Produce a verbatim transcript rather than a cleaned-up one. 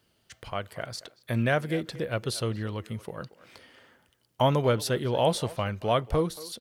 podcast and navigate to the episode you're looking for. On the website, you'll also find blog posts